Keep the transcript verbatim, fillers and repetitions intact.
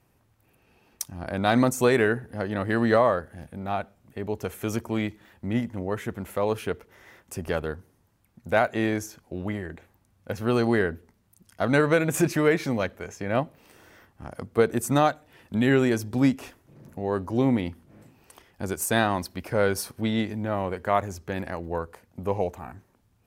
Uh, and nine months later, uh, you know, here we are, and not able to physically meet and worship and fellowship together. That is weird. That's really weird. I've never been in a situation like this, you know? Uh, but it's not nearly as bleak or gloomy as it sounds, because we know that God has been at work the whole time.